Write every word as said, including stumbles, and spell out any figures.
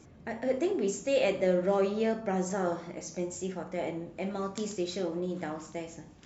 I I think we stay at the royal plaza expensive hotel and M R T station only downstairs ah